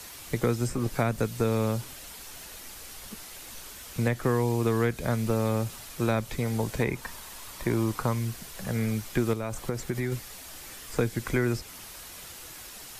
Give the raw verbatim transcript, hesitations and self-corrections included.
because this is the path that the Necro, the Rit, and the lab team will take to come and do the last quest with you. So if you clear this